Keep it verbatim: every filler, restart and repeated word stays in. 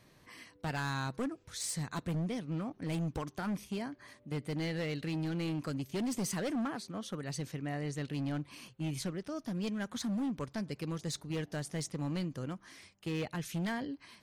para, bueno, pues aprender, ¿no?, la importancia de tener el riñón en condiciones, de saber más, ¿no?, sobre las enfermedades del riñón y sobre todo también una cosa muy importante que hemos descubierto hasta este momento, ¿no?, que al final